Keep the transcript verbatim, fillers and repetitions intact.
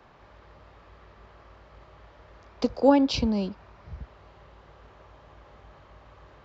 ты конченный